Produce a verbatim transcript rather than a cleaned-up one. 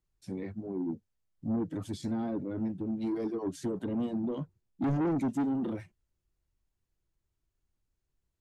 es muy, muy profesional, realmente un nivel de boxeo tremendo, y es alguien que tiene un respeto